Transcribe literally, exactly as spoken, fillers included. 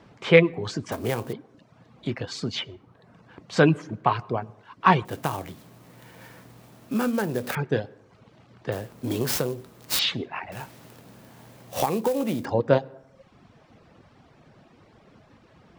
天国是怎么样的一个事情，征服八端，爱的道理，慢慢的他的的名声起来了。皇宫里头的